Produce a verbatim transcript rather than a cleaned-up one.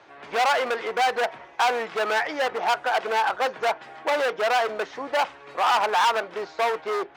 جرائم الإبادة الجماعية بحق أبناء غزة، وهي جرائم مشهودة رآها العالم بالصوت